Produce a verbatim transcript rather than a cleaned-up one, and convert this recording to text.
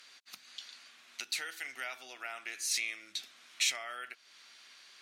The turf and gravel around it seemed charred.